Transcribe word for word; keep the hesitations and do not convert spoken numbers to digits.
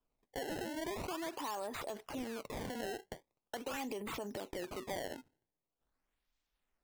The summer palace of King Canute, abandoned some decades ago.